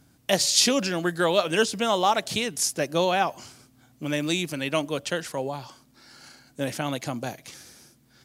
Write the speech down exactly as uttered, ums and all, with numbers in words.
as children, we grow up. There's been a lot of kids that go out when they leave and they don't go to church for a while. Then they finally come back.